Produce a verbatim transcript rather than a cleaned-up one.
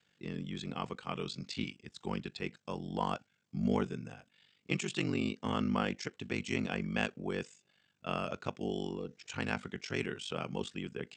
in using avocados in tea. It's going to take a lot more than that. Interestingly, on my trip to Beijing, I met with uh, a couple of China-Africa traders, uh, mostly they're